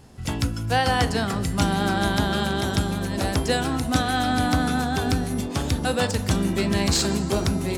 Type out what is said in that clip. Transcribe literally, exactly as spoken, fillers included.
But I don't mind, I don't mind, but a combination won't be